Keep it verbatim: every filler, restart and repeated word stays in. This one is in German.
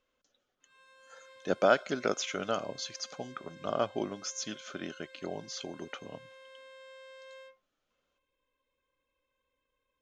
Der Berg gilt als schöner Aussichtspunkt und Naherholungsziel für die Region Solothurn.